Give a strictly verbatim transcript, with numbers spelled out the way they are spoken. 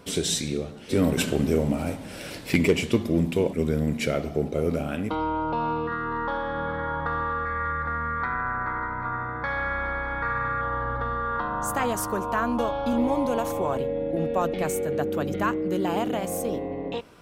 ossessiva. Io non rispondevo mai, finché a un certo punto l'ho denunciato per un paio d'anni. Stai ascoltando Il Mondo Là Fuori, un podcast d'attualità della R S I.